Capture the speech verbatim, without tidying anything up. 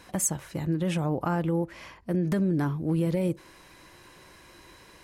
أسف يعني رجعوا وقالوا انضمنا ويا ريت